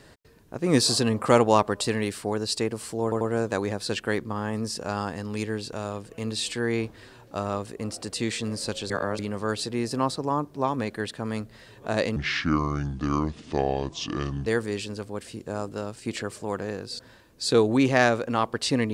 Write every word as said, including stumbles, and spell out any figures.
I think this is an incredible opportunity for the state of Florida, that we have such great minds uh, and leaders of industry, of institutions such as our universities, and also law lawmakers coming uh, and sharing their thoughts and their visions of what uh, the future of Florida is. So we have an opportunity